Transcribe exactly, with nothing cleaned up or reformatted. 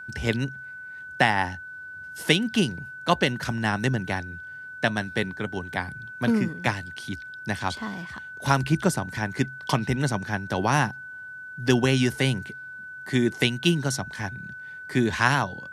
tense แต่ thinking ก็เป็นคำนามได้เหมือนกันแต่มันเป็นกระบวนการมันคือการคิดนะครับใช่ค่ะความคิดก็สำคัญคือ content ก็สำคัญแต่ว่า the way you think คือ thinking ก็สำคัญคือ how